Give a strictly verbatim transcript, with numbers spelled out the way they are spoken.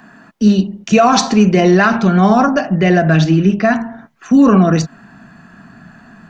I chiostri del lato nord della basilica furono restituiti